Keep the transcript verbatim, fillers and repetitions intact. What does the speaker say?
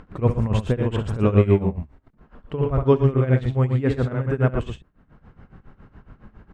μικρόφωνο Στέλιος Καστελορίου. Τον Παγκόσμιο Οργανισμό Υγείας αναμένεται να προσθέσει